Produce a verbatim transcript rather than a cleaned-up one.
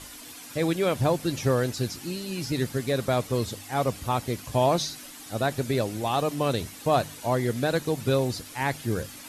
Hey, when you have health insurance, it's easy to forget about those out-of-pocket costs. Now, that could be a lot of money, but are your medical bills accurate?